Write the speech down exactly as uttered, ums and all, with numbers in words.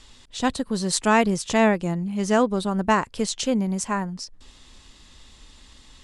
Shattuck was astride his chair again, his elbows on the back, his chin in his hands.